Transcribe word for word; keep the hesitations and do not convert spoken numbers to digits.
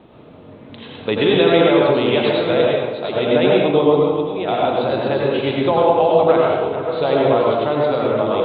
They did their email to me yesterday. They named the woman, yeah, and said that she'd gone on the record saying that I was transferring money